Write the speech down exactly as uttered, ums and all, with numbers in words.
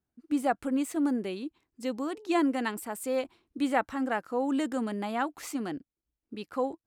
बिजाबफोरनि सोमोन्दै जोबोद गियानगोनां सासे बिजाब फानग्राखौ लोगो मोननायाव खुसिमोन। बिखौ